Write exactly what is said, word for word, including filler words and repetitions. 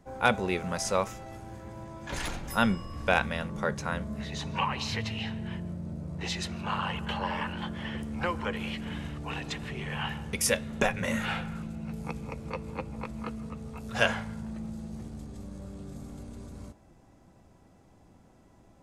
I believe in myself. I'm Batman part-time. This is my city. This is my plan. Nobody will interfere. Except Batman. Huh.